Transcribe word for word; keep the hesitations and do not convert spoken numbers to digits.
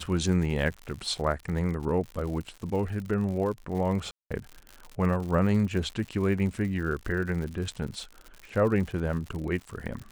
was in the act of slackening the rope by which the boat had been warped alongside, when a running, gesticulating figure appeared in the distance, shouting to them to wait for him.